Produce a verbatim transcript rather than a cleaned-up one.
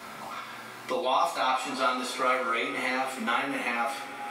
The loft options on this driver are eight and a half, nine and a half,